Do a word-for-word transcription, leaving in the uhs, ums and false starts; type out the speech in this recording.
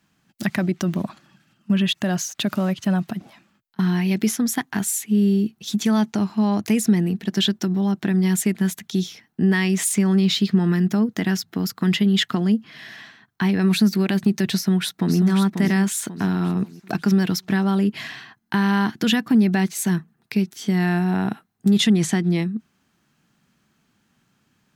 Aká by to bola? Môžeš teraz čokoľvek ťa napadne. A ja by som sa asi chytila toho, tej zmeny, pretože to bola pre mňa asi jedna z takých najsilnejších momentov teraz po skončení školy. A iba možno zdôrazniť to, čo som už spomínala som už teraz, spomínala, uh, ako sme rozprávali. A to, že ako nebáť sa, keď uh, niečo nesadne.